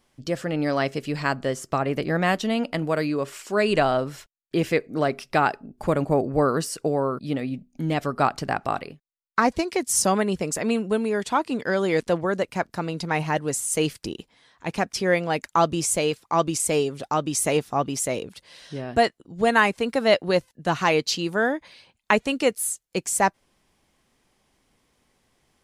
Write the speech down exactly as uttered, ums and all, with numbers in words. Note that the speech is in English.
different in your life if you had this body that you're imagining? And what are you afraid of if it like got quote unquote worse, or, you know, you never got to that body? I think it's so many things. I mean, when we were talking earlier, the word that kept coming to my head was safety. I kept hearing like, I'll be safe, I'll be saved, I'll be safe, I'll be saved. Yeah. But when I think of it with the high achiever, I think it's accept